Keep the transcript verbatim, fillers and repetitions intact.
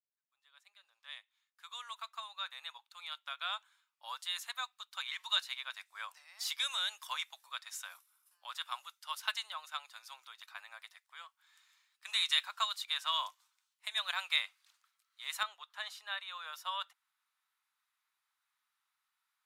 문제가 생겼는데 그걸로 카카오가 내내 먹통이었다가 어제 새벽부터 일부가 재개가 됐고요. 네. 지금은 거의 복구가 됐어요. 음. 어제 밤부터 사진 영상 전송도 이제 가능하게 됐고요. 근데 이제 카카오 측에서 해명을 한 게 예상 못한 시나리오여서